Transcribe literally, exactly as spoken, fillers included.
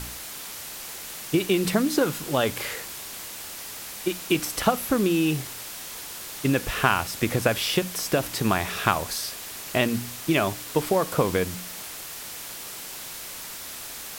In terms of, like, it, it's tough for me in the past because I've shipped stuff to my house. And, you know, before COVID,